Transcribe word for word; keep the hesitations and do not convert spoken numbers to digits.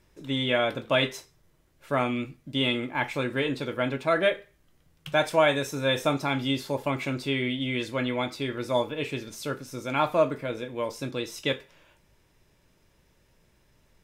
the uh, the byte from being actually written to the render target. That's why this is a sometimes useful function to use when you want to resolve issues with surfaces in Alpha, because it will simply skip